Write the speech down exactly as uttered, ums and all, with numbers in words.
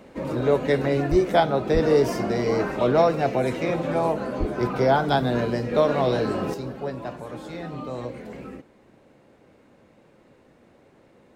Lo que me indican hoteles de Colonia, por ejemplo, es que andan en el entorno del cincuenta por ciento.